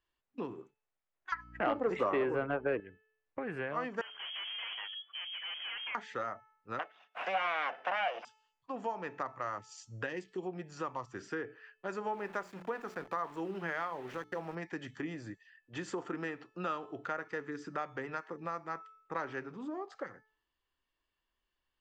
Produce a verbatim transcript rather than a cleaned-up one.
No, É no uma preço da tristeza, água, né, velho? Pois é, ao invés de baixar, né? Lá atrás, não vou aumentar para dez porque eu vou me desabastecer, mas eu vou aumentar cinquenta centavos ou um real, já que é um momento de crise, de sofrimento. Não, o cara quer ver se dá bem na, na, na tragédia dos outros, cara.